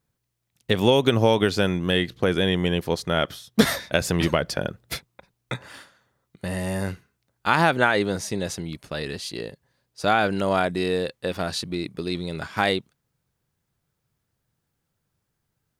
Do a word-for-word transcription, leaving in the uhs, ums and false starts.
If Logan Holgerson makes plays any meaningful snaps, S M U by ten. Man, I have not even seen S M U play this year, so I have no idea if I should be believing in the hype.